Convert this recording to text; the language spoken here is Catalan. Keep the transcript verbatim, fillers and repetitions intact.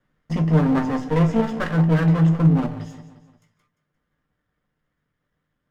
Situen les esglésies parroquials i els convents.